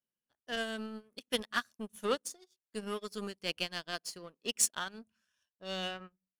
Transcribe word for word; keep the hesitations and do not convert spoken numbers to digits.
Ähm, ich bin achtundvierzig, gehöre somit der Generation X an. Ähm